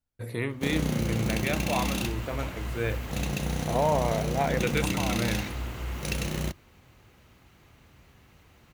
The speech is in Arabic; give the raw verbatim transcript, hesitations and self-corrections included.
كريم بيه من نجاحه عملوا تمن أجزاء. اه لا يا وده تسعة بصراحة. كمان.